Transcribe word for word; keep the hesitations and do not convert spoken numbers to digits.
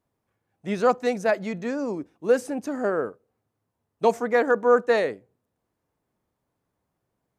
These are things that you do. Listen to her. Don't forget her birthday.